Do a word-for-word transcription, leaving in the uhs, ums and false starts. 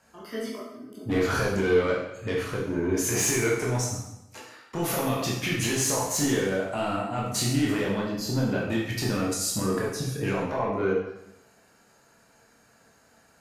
Un crédit quoi, donc Les heu frais de ouais, les frais de c'est c'est exactement ça. Pour faire ma petite pub, j'ai sorti, heu, un un petit livre il y a moins d'une semaine là, Débuter dans l'investissement locatif et j'en parle de